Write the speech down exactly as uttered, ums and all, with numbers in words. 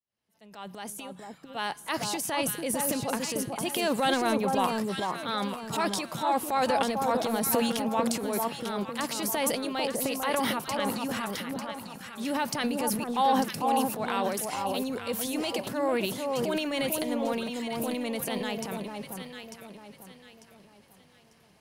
And God bless you. But exercise is a simple exercise. Take a run around your block. Um, park your car farther on the parking lot so you can walk to work. Um, exercise, and you might say, I don't have time. You have time. You have time because we all have twenty-four hours. And you, if you make it priority, twenty minutes in the morning, twenty minutes at nighttime.